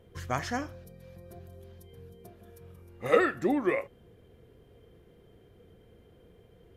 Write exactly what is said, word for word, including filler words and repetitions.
Wasser? Hey, du da!